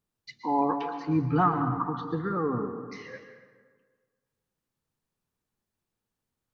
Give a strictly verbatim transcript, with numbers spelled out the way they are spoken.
Or see blind across the road.